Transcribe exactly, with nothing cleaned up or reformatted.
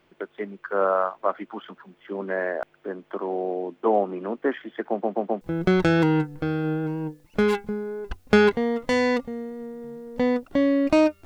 cetățenică va fi pus în funcțiune pentru două minute și se compun.